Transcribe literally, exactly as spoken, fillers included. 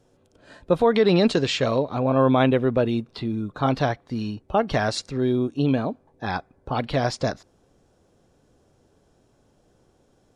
Before getting into the show, I want to remind everybody to contact the podcast through email at podcast at